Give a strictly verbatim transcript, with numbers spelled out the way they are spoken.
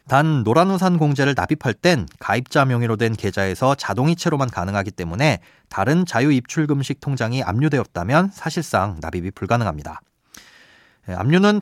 단 노란우산 공제를 납입할 땐 가입자 명의로 된 계좌에서 자동이체로만 가능하기 때문에 다른 자유입출금식 통장이 압류되었다면 사실상 납입이 불가능합니다. 압류는